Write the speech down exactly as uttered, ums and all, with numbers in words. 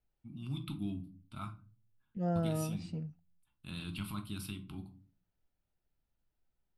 muito gol, tá? Porque Ah, assim, sim. é, eu tinha falado que ia sair pouco.